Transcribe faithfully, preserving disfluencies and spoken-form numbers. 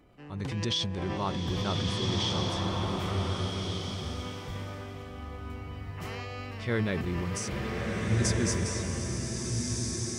on the condition that her body would not be fully shot. Keira Knightley once said, "In this business,